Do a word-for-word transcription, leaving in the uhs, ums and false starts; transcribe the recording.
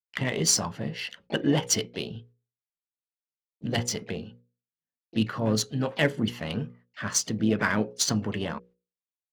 Okay, it is selfish, but let it be. Let it be. Because not everything has to be about somebody else.